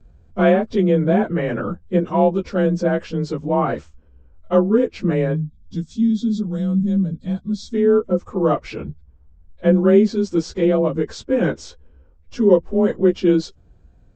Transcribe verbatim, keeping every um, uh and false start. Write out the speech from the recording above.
By acting in that manner in all the transactions of life, a rich man diffuses around him an atmosphere of corruption, and raises the scale of expense to a point which is